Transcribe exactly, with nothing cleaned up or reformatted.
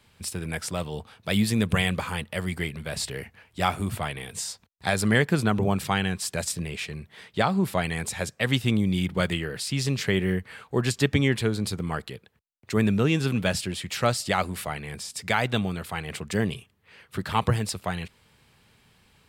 to the next level by using the brand behind every great investor, Yahoo Finance. As America's number one finance destination, Yahoo Finance has everything you need, whether you're a seasoned trader or just dipping your toes into the market. Join the millions of investors who trust Yahoo Finance to guide them on their financial journey. For comprehensive financial